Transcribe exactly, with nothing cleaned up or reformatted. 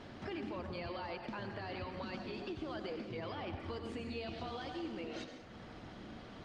Калифорния Лайт, Онтарио Маки и Филадельфия Лайт по цене половины.